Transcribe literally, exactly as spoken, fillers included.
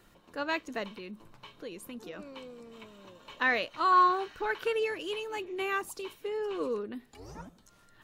Go back to bed, dude. Please, thank you. Alright. Oh, poor kitty, you're eating like nasty food.